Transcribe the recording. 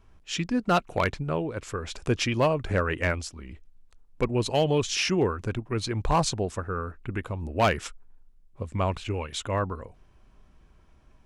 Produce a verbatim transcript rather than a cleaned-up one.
She did not quite know at first that she loved Harry Annesley, but was almost sure that it was impossible for her to become the wife of Mountjoy Scarborough.